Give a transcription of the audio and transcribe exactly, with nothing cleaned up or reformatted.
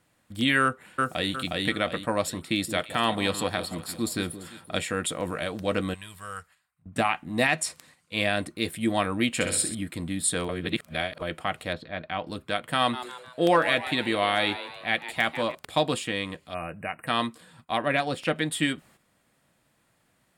gear. Uh, you can pick it up at pro wrestling tees dot com. We also have some exclusive uh, shirts over at what a maneuver dot net. And if you want to reach us, you can do so by podcast at outlook dot com or at P W I at kappa publishing dot com. Uh, right now, let's jump into